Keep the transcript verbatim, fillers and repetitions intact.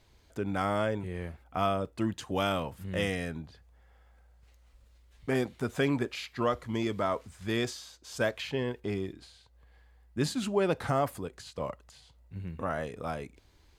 the nine yeah. uh, through twelve. Mm. And man, the thing that struck me about this section is this is where the conflict starts, mm-hmm. right? Like